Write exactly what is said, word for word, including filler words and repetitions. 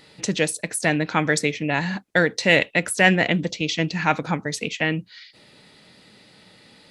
to just extend the conversation to, or to extend the invitation to have a conversation.